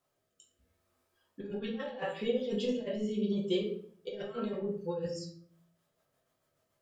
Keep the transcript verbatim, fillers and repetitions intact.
Le brouillard et la pluie réduisent la visibilité et rendent les routes boueuses.